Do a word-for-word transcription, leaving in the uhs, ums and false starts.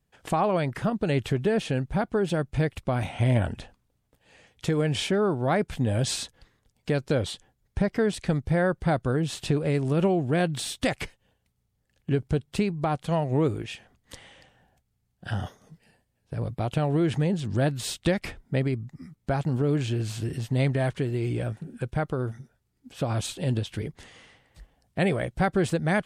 Following company tradition, peppers are picked by hand. To ensure ripeness, get this, pickers compare peppers to a little red stick, le petit bâton rouge. Oh, is that what bâton rouge means? Red stick? Maybe Baton Rouge is, is named after the uh, the pepper sauce industry. Anyway, peppers that match